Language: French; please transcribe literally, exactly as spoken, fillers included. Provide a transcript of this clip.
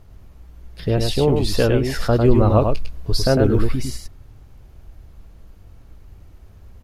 Création du service Radio Maroc au sein de l'Office.